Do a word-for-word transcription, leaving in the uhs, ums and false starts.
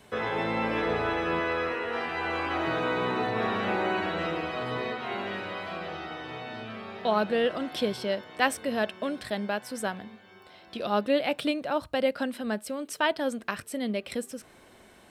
Orgel und Kirche, das gehört untrennbar zusammen. Die Orgel erklingt auch bei der Konfirmation zweitausendachtzehn in der Christus